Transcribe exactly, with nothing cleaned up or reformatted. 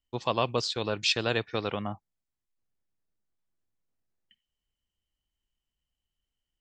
Bu falan basıyorlar, bir şeyler yapıyorlar ona.